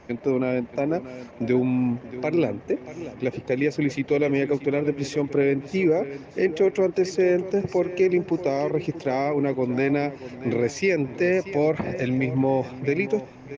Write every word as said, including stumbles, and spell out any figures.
de una ventana de un parlante. La Fiscalía solicitó la medida cautelar de prisión preventiva, entre otros antecedentes, porque el imputado registraba una condena reciente por el mismo delito.